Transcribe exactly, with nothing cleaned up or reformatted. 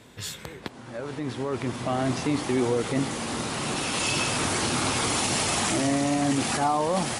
Everything's working fine, seems to be working. And the towel.